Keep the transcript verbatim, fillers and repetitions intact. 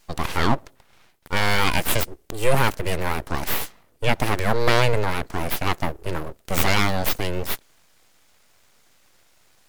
for the help. Uh, it's just, you have to be in the right place. You have to have your mind in the right place. You have to, you know, desire those things.